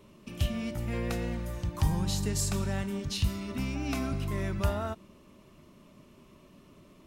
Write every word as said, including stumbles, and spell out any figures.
こうして空に散りゆけば